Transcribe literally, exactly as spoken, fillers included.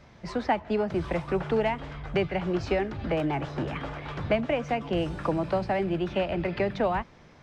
sus activos de infraestructura de transmisión de energía. La empresa, que como todos saben dirige Enrique Ochoa,